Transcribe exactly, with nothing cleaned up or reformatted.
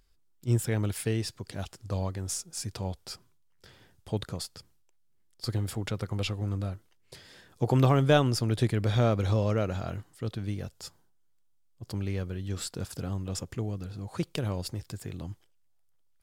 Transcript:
Instagram eller Facebook at dagens citat podcast. Så kan vi fortsätta konversationen där. Och om du har en vän som du tycker behöver höra det här för att du vet att de lever just efter andras applåder, så skicka det här avsnittet till dem.